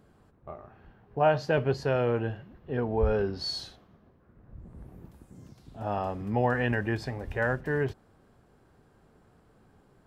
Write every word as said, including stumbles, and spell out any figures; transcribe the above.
Uh, last episode, it was um, more introducing the characters.